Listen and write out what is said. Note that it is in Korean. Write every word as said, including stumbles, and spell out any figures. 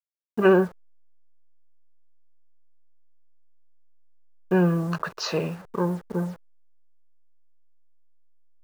음. 음 그치. 음 음.